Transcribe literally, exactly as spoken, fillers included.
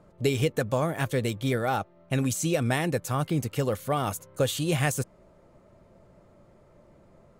They hit the bar after they gear up, and we see Amanda talking to Killer Frost cause she has a